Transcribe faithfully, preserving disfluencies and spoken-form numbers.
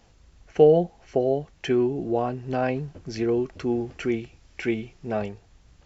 four four two one nine Zero two three three nine